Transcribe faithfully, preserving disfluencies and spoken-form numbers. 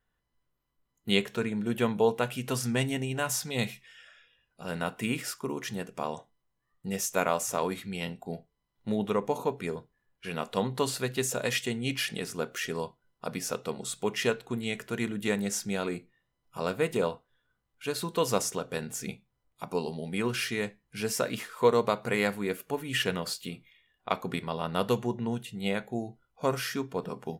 Niektorým ľuďom bol takýto zmenený nasmiech, ale na tých Scrooge nedbal. Nestaral sa o ich mienku. Múdro pochopil, že na tomto svete sa ešte nič nezlepšilo, aby sa tomu spočiatku niektorí ľudia nesmiali, ale vedel, že sú to zaslepenci a bolo mu milšie, že sa ich choroba prejavuje v povýšenosti, ako by mala nadobudnúť nejakú horšiu podobu.